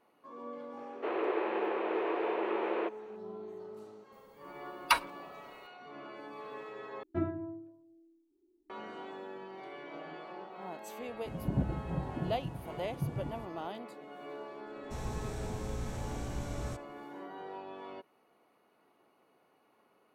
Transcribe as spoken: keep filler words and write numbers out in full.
Oh, it's three weeks late for this, but never mind.